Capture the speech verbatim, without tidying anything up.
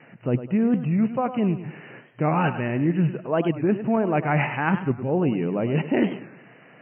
It's like, dude, you fucking, God, man, you're just, like, at this point, like, I have to bully you. Like,